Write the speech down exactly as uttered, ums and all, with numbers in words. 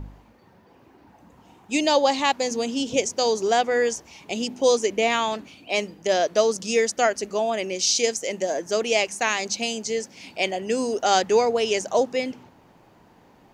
You know what happens when he hits those levers and he pulls it down and the those gears start to go on and it shifts and the zodiac sign changes and a new uh, doorway is opened?